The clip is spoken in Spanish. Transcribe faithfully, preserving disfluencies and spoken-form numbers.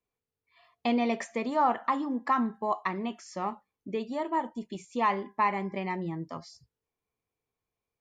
En el exterior hay un campo anexo de hierba artificial para entrenamientos.